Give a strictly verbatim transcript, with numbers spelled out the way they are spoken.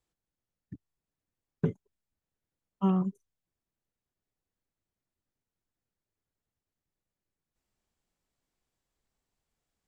Aa,